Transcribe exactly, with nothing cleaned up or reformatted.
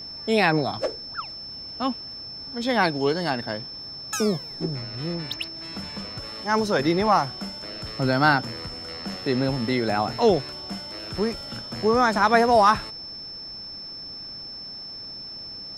นี่งานมึงเหรอเอ้าไม่ใช่งานกูแล้วจะงานใครอู้งานมึงสวยดีนี่ว่ะขอบใจมากฝีมือผมดีอยู่แล้วอ่ะโอ้อุ้ยกูไม่มาช้าไปใช่ป่าววะ